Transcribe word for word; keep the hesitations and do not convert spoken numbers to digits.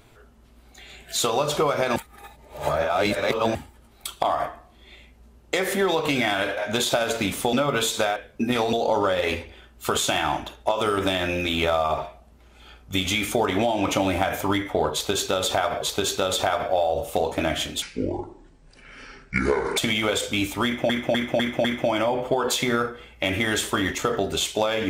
So let's go ahead and, all right. If you're looking at it, this has the full, notice that nil array for sound, other than the uh, the G forty-one, which only had three ports. This does have this does have all full connections. You have two U S B three point oh ports here, and here's for your triple display.